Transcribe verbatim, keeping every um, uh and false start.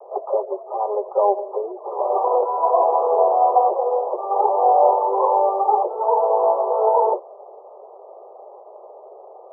Because it's time to go beast mode.